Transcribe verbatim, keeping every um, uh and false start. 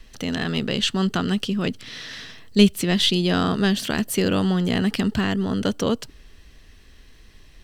Én elmébe is mondtam neki, hogy légy szíves így a menstruációról, mondjál nekem pár mondatot.